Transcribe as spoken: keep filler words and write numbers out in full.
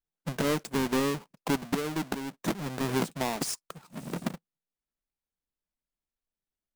Darth Vader could barely breathe under his mask.